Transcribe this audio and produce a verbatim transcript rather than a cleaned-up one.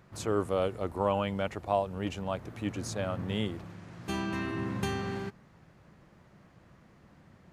serve a, a growing metropolitan region like the Puget Sound need.